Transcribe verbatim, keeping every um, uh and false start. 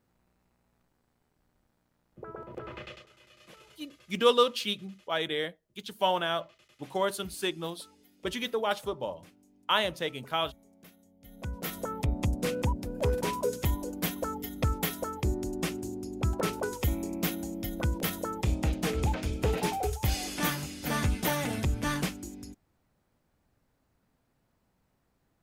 You, you do a little cheating while you're there. Get your phone out, record some signals, but you get to watch football. I am taking college.